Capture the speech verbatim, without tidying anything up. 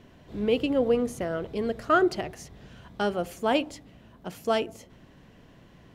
making a wing sound in the context of a flight, a flight